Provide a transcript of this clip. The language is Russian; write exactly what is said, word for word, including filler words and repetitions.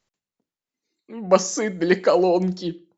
Басы для колонки.